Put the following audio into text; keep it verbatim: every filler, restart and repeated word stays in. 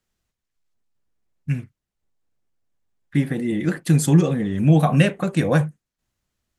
Ừ. Vì phải để ước chừng số lượng để mua gạo nếp các kiểu ấy.